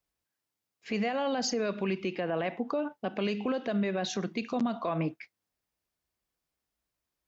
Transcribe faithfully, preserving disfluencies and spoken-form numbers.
Fidel a la seva política de l'època, la pel·lícula també va sortir com a còmic.